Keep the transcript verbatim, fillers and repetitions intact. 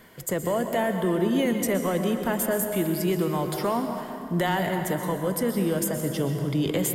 ارتباط در دوره انتقالی پس از پیروزی دونالد ترامپ در انتخابات ریاست جمهوری